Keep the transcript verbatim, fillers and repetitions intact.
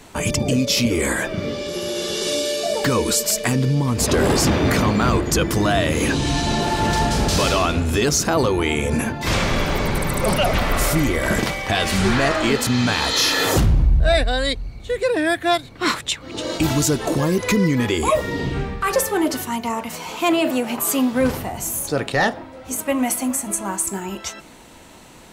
Each year, ghosts and monsters come out to play. But on this Halloween, fear has met its match. Hey, honey, did you get a haircut? Oh, George. It was a quiet community. I just wanted to find out if any of you had seen Rufus. Is that a cat? He's been missing since last night.